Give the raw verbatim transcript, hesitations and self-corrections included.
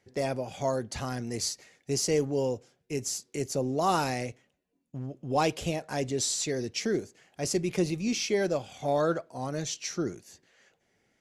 They have a hard time. They, they say, well, it's, it's a lie. Why can't I just share the truth? I said, because if you share the hard, honest truth,